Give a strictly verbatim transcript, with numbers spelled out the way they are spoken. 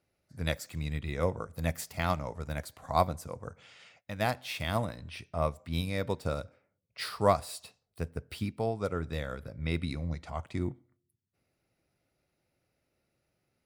the next community over, the next town over, the next province over. And that challenge of being able to trust that the people that are there that maybe you only talk to